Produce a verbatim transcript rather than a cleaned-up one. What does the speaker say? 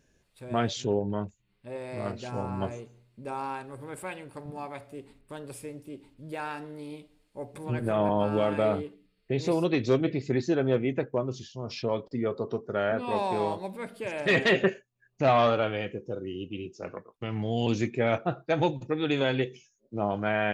Ma Cioè, insomma, ma eh, insomma. dai, dai, ma come fai a non commuoverti quando senti gli anni? Oppure come No, guarda, mai? penso uno dei Ness- giorni più felici della mia vita è quando si sono sciolti gli otto otto tre, No, proprio... ma perché? No, veramente terribili, cioè, proprio come musica, siamo proprio a livelli... No, a me